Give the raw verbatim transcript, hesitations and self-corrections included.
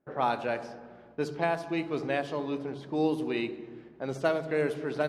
projects. This past week was National Lutheran Schools Week, and the seventh graders presented